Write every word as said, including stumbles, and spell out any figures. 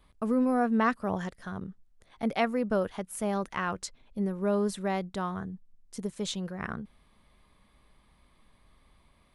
A rumor of mackerel had come, and every boat had sailed out in the rose-red dawn to the fishing ground.